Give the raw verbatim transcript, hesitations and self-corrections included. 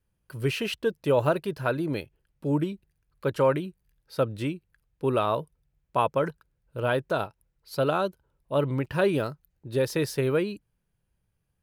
विशिष्ट त्योहार की थाली में पूड़ी, कचौड़ी, सब्जी, पुलाव, पापड़, रायता, सलाद और मिठाइयाँ जैसे सेवई